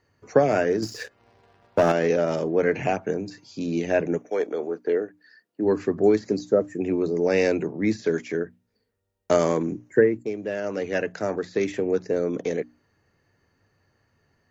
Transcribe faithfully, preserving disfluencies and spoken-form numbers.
surprised by uh, what had happened. He had an appointment with her. He worked for Boyce Construction. He was a land researcher. Um, Trey came down. They had a conversation with him, and it